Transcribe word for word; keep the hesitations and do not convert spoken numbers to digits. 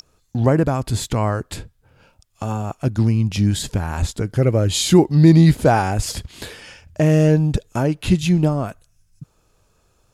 right about to start uh, a green juice fast, a kind of a short mini fast. And I kid you not,